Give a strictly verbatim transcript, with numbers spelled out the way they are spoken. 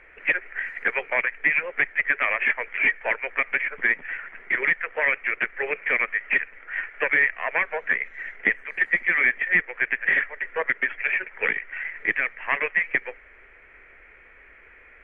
এবং অনেক নিরীহ ব্যক্তিকে তারা সন্ত্রাসী কর্মকাণ্ডের সাথে জড়িত করার জন্য প্রবঞ্চনা দিচ্ছেন। তবে আমার মতে এর দুটি দিকে রয়েছে এবং এটাকে সঠিকভাবে বিশ্লেষণ করে এটার ভালো দিক এবং